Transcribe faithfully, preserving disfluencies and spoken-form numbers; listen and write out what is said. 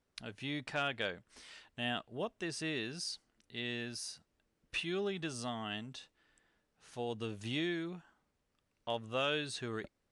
A view cargo. Now what this is is purely designed for the view of those who are